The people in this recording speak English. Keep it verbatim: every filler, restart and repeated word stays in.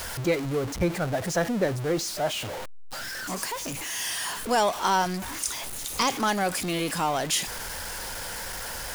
get your take on that, because I think that's very special. Okay. Well, um, at Monroe Community College,